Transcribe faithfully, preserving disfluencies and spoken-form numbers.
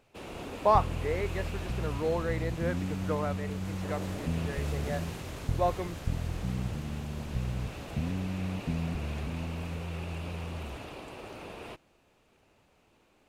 Fuck, eh? Guess we're just gonna roll right into it because we don't have any introduction music or anything yet. Welcome.